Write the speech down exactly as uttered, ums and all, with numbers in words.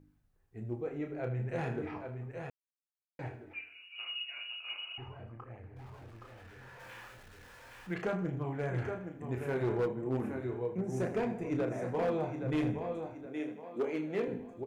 انه بقى يبقى من اهل الحق، من اهل يبقى من اهل نكمل مولانا النفاري وهو بيقول ان سكنت الى العباره نمت، وان نمت